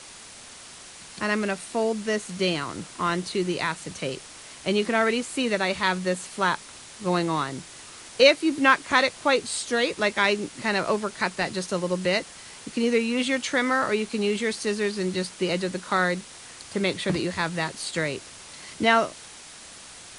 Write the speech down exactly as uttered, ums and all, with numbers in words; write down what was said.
And I'm going to fold this down onto the acetate. And you can already see that I have this flap going on. If you've not cut it quite straight, like I kind of overcut that just a little bit, you can either use your trimmer or you can use your scissors and just the edge of the card to make sure that you have that straight. Now,